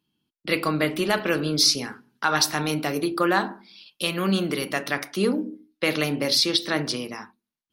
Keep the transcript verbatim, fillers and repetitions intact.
Reconvertir la província, abastament agrícola, en un indret atractiu per la inversió estrangera.